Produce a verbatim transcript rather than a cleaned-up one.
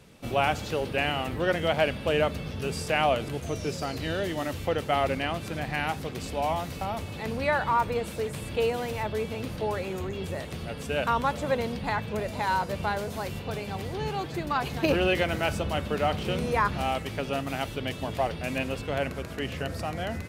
Blast chill down. We're gonna go ahead and plate up the salads. We'll put this on here. You wanna put about an ounce and a half of the slaw on top. And we are obviously scaling everything for a reason. That's it. How much of an impact would it have if I was like putting a little too much? It's really gonna mess up my production. Yeah. Uh, because I'm gonna have to make more product. And then let's go ahead and put three shrimps on there.